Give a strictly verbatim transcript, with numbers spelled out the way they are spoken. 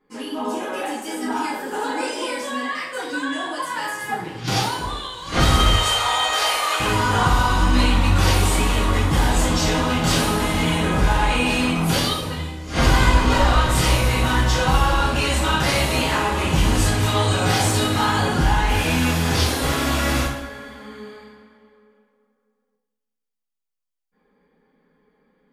I mean, you don't get to disappear for three years and then act like you know what's best for me. Love made me crazy if it doesn't show it, doing it right. Lord, save me, my drug is my baby. I'll be using for the rest of my life.